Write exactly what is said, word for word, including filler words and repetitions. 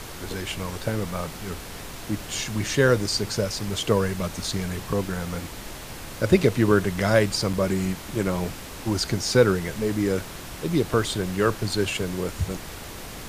organization all the time about, you know, we we share the success and the story about the C N A program, and I think if you were to guide somebody, you know, who was considering it, maybe a maybe a person in your position with